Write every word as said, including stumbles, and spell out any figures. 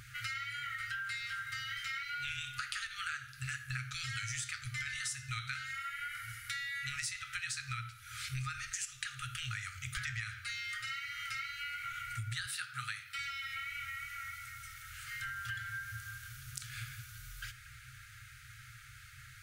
on a carrément la, la, la corde jusqu'à obtenir cette note. Hein. On essaie d'obtenir cette note. On va même jusqu'au quart de ton d'ailleurs. Écoutez bien. Pour bien faire pleurer.